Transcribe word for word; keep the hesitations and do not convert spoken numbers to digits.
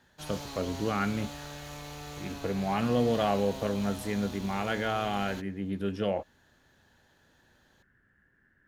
Stato quasi due anni. Il primo anno lavoravo per un'azienda di Malaga di, di videogiochi.